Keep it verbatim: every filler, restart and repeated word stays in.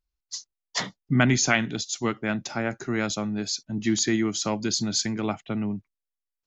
Many scientists work their entire careers on this, and you say you have solved this in a single afternoon.